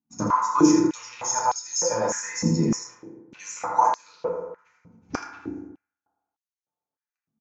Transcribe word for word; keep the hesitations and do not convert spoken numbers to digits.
В таком случае несет ответственность за эти действия.